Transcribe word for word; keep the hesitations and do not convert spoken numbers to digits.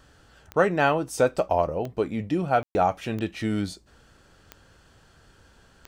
Right now it's set to auto, but you do have the option to choose